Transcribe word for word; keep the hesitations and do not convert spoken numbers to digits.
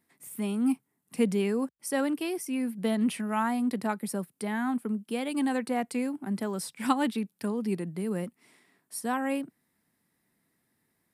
thing to do. So in case you've been trying to talk yourself down from getting another tattoo until astrology told you to do it, sorry,